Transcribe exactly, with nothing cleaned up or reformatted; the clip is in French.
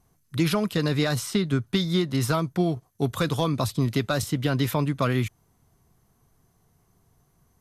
des gens qui en avaient assez de payer des impôts auprès de Rome parce qu'ils n'étaient pas assez bien défendus par les